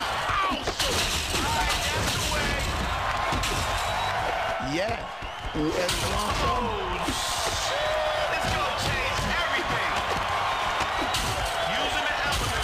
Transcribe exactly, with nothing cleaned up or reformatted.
Yeah. Oh, shit. It's gonna change everything. Using the element